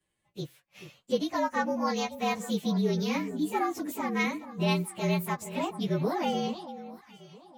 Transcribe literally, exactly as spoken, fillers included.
Jadi kalau kamu mau lihat versi videonya, bisa langsung ke sana, dan sekalian subscribe juga boleh.